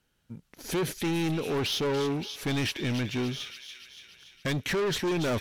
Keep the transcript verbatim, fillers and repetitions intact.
fifteen or so finished images, and curiously enough,